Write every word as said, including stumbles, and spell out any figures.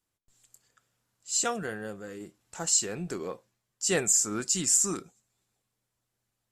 乡人认为他贤德，建祠祭祀。